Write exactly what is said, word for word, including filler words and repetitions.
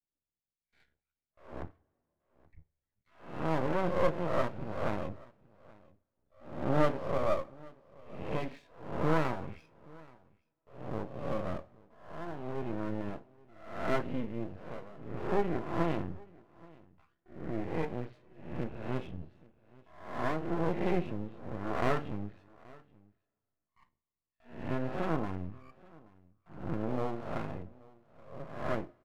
and the ceremony on the old side of fight.